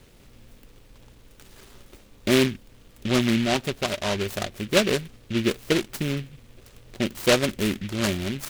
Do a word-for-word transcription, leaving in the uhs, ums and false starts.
And when we multiply all this out together, we get thirteen point seven eight grams